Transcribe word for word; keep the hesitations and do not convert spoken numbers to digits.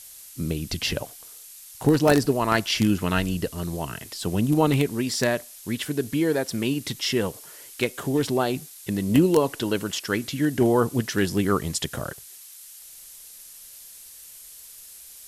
made to chill. Coors Light is the one I choose when I need to unwind. So when you want to hit reset, reach for the beer that's made to chill. Get Coors Light in the new look delivered straight to your door with Drizzly or Instacart.